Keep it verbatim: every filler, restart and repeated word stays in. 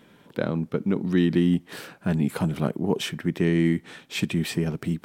down, but not really. And you're kind of like, what should we do? Should you see other people?